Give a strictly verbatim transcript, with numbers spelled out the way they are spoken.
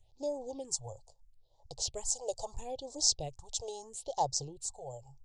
Mere woman's work, expressing the comparative respect which means the absolute scorn.